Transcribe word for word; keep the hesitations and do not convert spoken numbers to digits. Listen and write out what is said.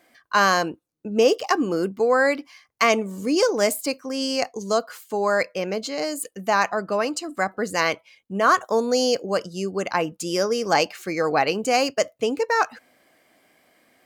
Um, make a mood board and realistically look for images that are going to represent not only what you would ideally like for your wedding day, but think about